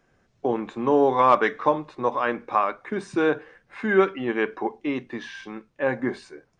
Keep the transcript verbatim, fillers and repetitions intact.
Und Nora bekommt noch ein paar Küsse für ihre poetischen Ergüsse.